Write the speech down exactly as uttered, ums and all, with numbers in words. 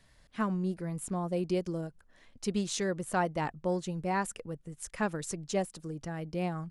How meager and small they did look, to be sure, beside that bulging basket with its cover suggestively tied down.